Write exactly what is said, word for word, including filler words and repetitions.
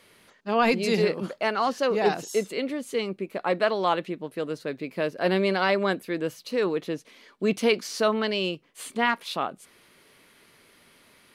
No, I do. do. And also, yes. it's it's interesting because I bet a lot of people feel this way because, and I mean, I went through this too, which is we take so many snapshots.